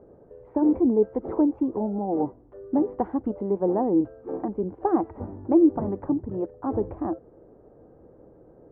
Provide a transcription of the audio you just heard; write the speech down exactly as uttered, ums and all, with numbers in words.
Some can live for twenty or more. Most are happy to live alone, and in fact, many find the company of other cats